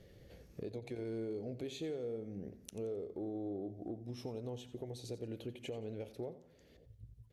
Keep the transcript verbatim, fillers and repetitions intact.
Et donc euh, on pêchait euh, euh, au, au bouchon là, non je sais plus comment ça s'appelle le truc que tu ramènes vers toi.